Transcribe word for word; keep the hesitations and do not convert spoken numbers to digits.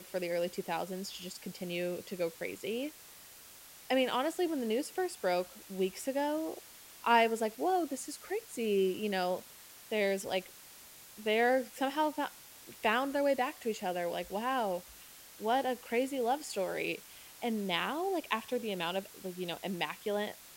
for the early two thousands to just continue to go crazy. I mean, honestly, when the news first broke weeks ago, I was like, whoa, this is crazy. You know, there's like, they're somehow fa- found their way back to each other. Like, wow, what a crazy love story. And now, like, after the amount of, like, you know, immaculate